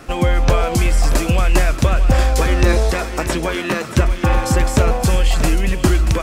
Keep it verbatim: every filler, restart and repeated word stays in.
Don't worry about me, she's the one that bad. Why you like that? Auntie, why you like that? Sex out on, she did really break back.